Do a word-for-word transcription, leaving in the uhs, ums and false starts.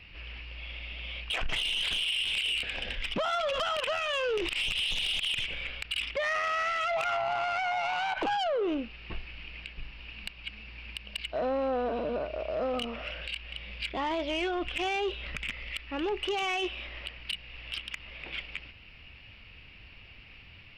Boom, boom, boom! Boom! Uh, uh, guys, are you okay? I'm okay.